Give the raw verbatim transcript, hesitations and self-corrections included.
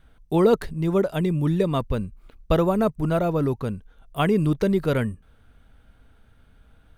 ओळख, निवड आणि मूल्यमापन, परवाना पुनरावलोकन आणि नूतनीकरण.